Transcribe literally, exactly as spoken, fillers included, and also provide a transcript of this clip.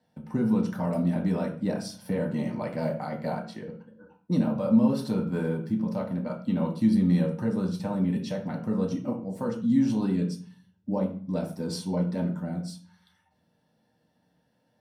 a privilege card on me, I'd be like, yes, fair game. Like I, I got you. You know, but most of the people talking about, you know, accusing me of privilege, telling me to check my privilege. Oh, well, first, usually it's white leftists, white Democrats.